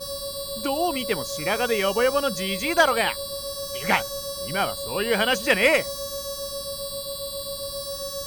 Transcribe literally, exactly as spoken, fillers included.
どう見ても白髪でヨボヨボのジジイだろが。ていうか今はそういう話じゃねえ。